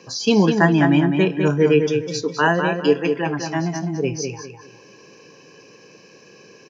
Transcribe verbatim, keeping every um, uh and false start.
simultáneamente los derechos de su padre y reclamaciones en Grecia.